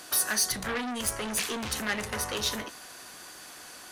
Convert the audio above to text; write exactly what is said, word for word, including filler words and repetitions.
as to bring these things into manifestation.